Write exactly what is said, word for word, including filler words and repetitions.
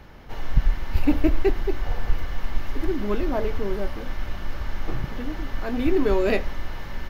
इतने भोले भाले क्यों हो जाते हैं? नींद में हो गए।